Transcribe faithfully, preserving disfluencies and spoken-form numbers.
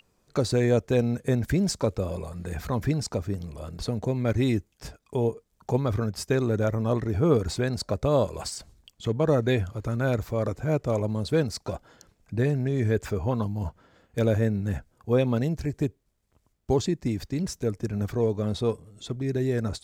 Jag kan säga att en, en finska talande från finska Finland som kommer hit och kommer från ett ställe där han aldrig hör svenska talas. Så bara det att han erfar att här talar man svenska, det är en nyhet för honom och, eller henne. Och är man inte riktigt positivt inställd till den här frågan så, så blir det genast